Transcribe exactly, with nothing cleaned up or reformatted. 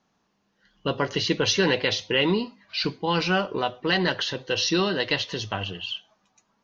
La participació en aquest premi suposa la plena acceptació d'aquestes bases.